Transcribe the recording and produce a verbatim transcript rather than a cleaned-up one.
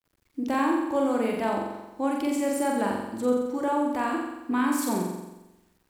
दा कल'रेद'आव हर गेजेर जाब्ला ज'धपुराव दा मा सम?